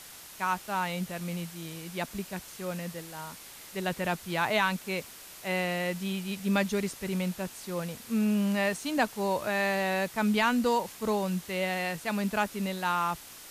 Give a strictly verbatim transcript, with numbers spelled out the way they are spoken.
in termini di, di applicazione della, della terapia e anche eh, di, di, di maggiori sperimentazioni. Mm, eh, Sindaco, eh, cambiando fronte, eh, siamo entrati nella